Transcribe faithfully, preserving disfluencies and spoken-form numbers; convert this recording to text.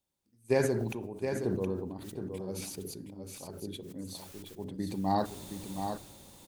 sehr, sehr gute rote Beete gemacht. Das ist jetzt fragwürdig, ob man jetzt rote Beete mag, Beete mag.